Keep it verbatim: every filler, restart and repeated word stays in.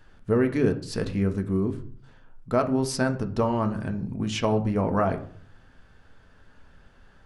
"Very good," said he of the Grove. "God will send the dawn, and we shall be all right."